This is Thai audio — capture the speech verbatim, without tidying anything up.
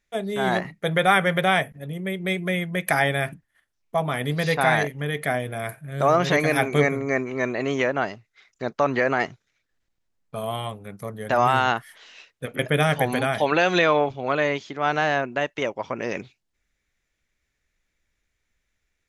อันนี้ใช่เป็นไปได้เป็นไปได้อันนี้ไม่ไม่ไม่ไม่ไกลนะเป้าหมายนี้ไม่ได้ใช่ใกล้ไม่ได้ไกลนะเออแต่ว่าต้องไม่ได้ไกลใช้เงินอาจเพิ่มเงินเงินเงินไอ้นี่เยอะหน่อยเงินต้นเยอะหน่อยต้องเงินต้นเยอะแต่ว่านิดนึงแต่เป็นไปได้ผมเป็นไปได้ผมเริ่มเร็วผมก็เลยคิดว่าน่าจะได้เปรียบกว่าคนอื่น